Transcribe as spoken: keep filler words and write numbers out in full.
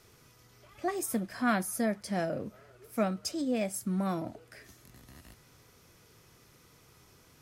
Play some concerto from T S Monk.